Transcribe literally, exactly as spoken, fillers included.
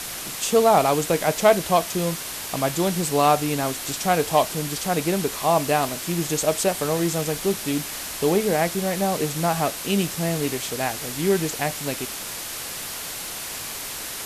chill out. I was like, I tried to talk to him. Um, I joined his lobby, and I was just trying to talk to him, just trying to get him to calm down. Like, he was just upset for no reason. I was like, look, dude, the way you're acting right now is not how any clan leader should act. Like, you are just acting like a